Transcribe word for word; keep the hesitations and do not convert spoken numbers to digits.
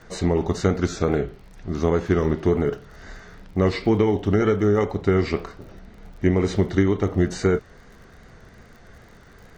Smo malo koncentrisani za ovaj finalni turnir. Naš put ovog turnira je bio jako težak. Imali smo tri utakmice.